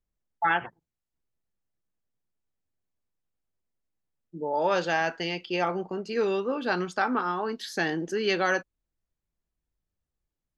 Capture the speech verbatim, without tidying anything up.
Quatro. Boa, já tem aqui algum conteúdo, já não está mal, interessante. E agora